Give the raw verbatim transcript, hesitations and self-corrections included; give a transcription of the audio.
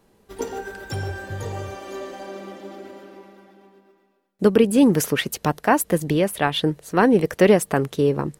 Добрый день, вы слушаете подкаст эс би эс Russian. С вами Виктория Станкеева.